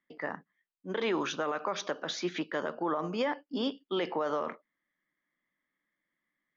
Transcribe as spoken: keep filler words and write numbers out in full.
rius de la costa pacífica de Colòmbia i l'Equador.